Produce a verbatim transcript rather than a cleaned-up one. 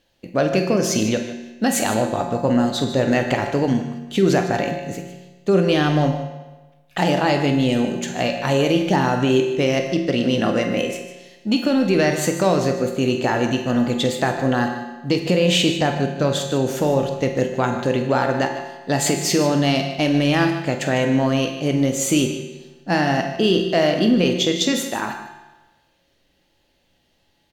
Qualche consiglio, ma siamo proprio come un supermercato. Comunque, chiusa parentesi, torniamo ai revenue, cioè ai ricavi per i primi nove mesi. Dicono diverse cose questi ricavi, dicono che c'è stata una decrescita piuttosto forte per quanto riguarda la sezione M H, cioè M O E N C, eh, e eh, invece c'è stata